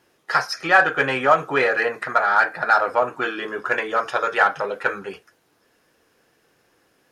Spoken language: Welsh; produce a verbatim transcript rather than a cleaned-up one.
Casgliad o ganeuon gwerin Cymraeg gan Arfon Gwilym yw Caneuon Traddodiadol y Cymry.